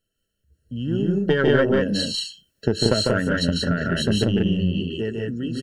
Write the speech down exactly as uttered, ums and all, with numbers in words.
you bear witness to suffering of some kind, or somebody in need. It, it really